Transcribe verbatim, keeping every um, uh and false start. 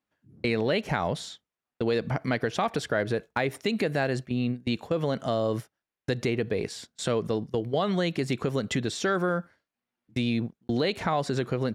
A lake house, the way that Microsoft describes it, I think of that as being the equivalent of the database. So the, the one lake is equivalent to the server. The lake house is equivalent